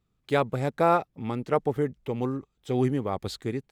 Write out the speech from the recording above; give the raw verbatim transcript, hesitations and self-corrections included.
کیٛاہ بہٕ ہیٚکا منٛترٛا پُفڈ توٚمُل ژُوہمہ واپس کٔرِتھ؟